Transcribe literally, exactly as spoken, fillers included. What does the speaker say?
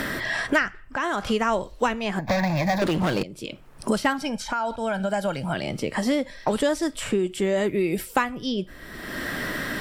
那刚刚有提到外面很多人也在做灵魂连接，我相信超多人都在做灵魂连接，可是我觉得是取决于翻译。